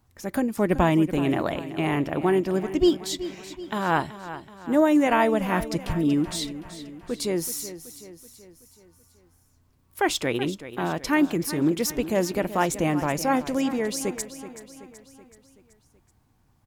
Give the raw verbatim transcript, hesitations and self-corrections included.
because I couldn't afford to buy anything in L A, and I wanted to live at the beach. Uh, knowing that I would have to commute, which is frustrating, uh, time-consuming, just because you got to fly standby, so I have to leave here six...